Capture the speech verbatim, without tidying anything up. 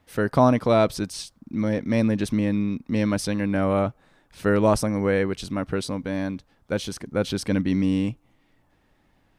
For Colony Collapse, it's mainly just me and me and my singer Noah. For Lost Along the Way, which is my personal band, that's just that's just gonna be me.